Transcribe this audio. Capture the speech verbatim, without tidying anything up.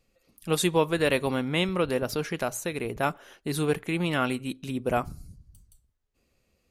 Lo si può vedere come membro della società segreta dei supercriminali di Libra.